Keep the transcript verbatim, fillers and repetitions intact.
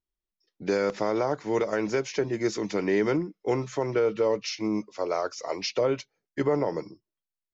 Der Verlag wurde ein selbstständiges Unternehmen und von der Deutschen Verlagsanstalt übernommen.